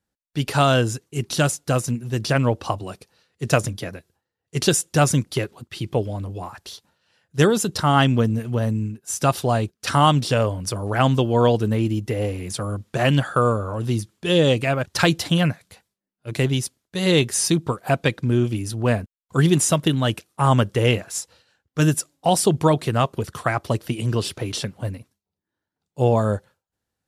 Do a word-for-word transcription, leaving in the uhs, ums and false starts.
because it just doesn't, the general public, it doesn't get it. It just doesn't get what people want to watch. There was a time when when stuff like Tom Jones or Around the World in eighty days or Ben-Hur or these big, Titanic, okay, these big, super epic movies went, or even something like Amadeus. But it's also broken up with crap like The English Patient winning or